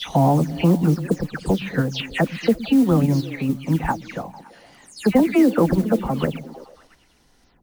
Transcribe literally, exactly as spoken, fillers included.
Hall of Saint Luke's Episcopal Church at fifty William Street in Catskill. This entry is open to the public